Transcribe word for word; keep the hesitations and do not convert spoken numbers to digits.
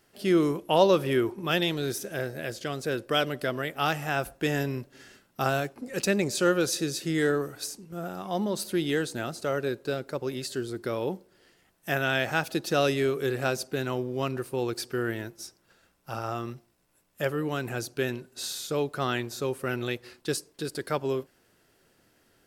Thank you, all of you. My name is, as John says, Brad Montgomery. I have been uh, attending services here uh, almost three years now. Started a couple of Easters ago. And I have to tell you, it has been a wonderful experience. Um, everyone has been so kind, so friendly. Just, just a couple of